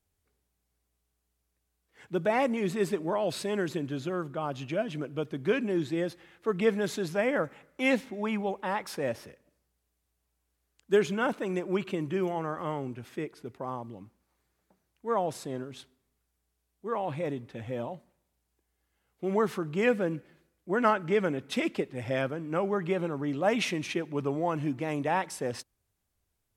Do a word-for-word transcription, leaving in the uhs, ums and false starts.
The bad news is that we're all sinners and deserve God's judgment, but the good news is forgiveness is there if we will access it. There's nothing that we can do on our own to fix the problem. We're all sinners. We're all headed to hell. When we're forgiven, we're not given a ticket to heaven. No, we're given a relationship with the one who gained access.